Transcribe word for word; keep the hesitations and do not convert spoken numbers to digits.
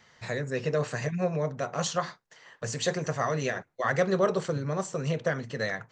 حاجات زي كده وافهمهم وابدا اشرح، بس بشكل تفاعلي يعني. وعجبني برضو في المنصه ان هي بتعمل كده يعني،